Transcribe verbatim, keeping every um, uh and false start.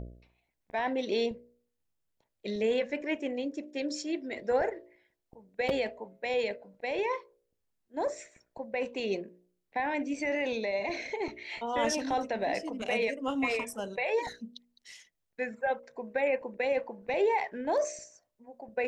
بعمل ايه؟ اللي هي فكرة ان انت بتمشي بمقدار كوباية كوباية كوباية، نص كوبايتين. فاهمة؟ دي سر ال اه، سر عشان ما الخلطة بقى، تنسيش كوباية المقادير مهما كوباية حصل. كوباية. بالظبط، كوباية كوباية كوباية، نص وكوبايتين.